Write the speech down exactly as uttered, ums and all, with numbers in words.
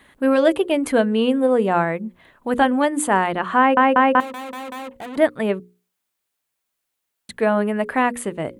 We were looking into a mean little yard, with on one side a high, evidently of growing in the cracks of it.